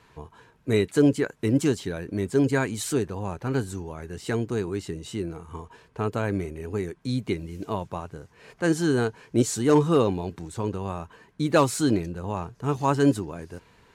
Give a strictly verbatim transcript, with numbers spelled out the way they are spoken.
哦，每增加研究起来，每增加一岁的话，它的乳癌的相对危险性啊，哈，它大概每年会有 一点零二八 的。但是呢，你使用荷尔蒙补充的话，一到四年的话，它发生乳癌的